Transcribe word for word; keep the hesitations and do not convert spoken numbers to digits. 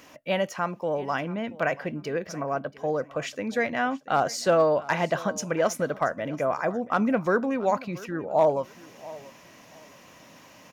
anatomical alignment, but I couldn't do it because I'm allowed to pull or push things right now. Uh, so I had to hunt somebody else in the department and go, I will, I'm going to verbally walk you through all of